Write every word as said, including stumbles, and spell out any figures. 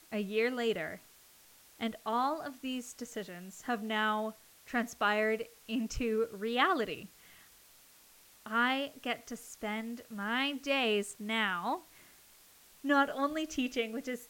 a year later, and all of these decisions have now transpired into reality. I get to spend my days now not only teaching, which is